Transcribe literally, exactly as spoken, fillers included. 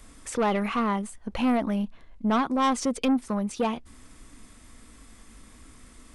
Slater has, apparently, not lost its influence yet.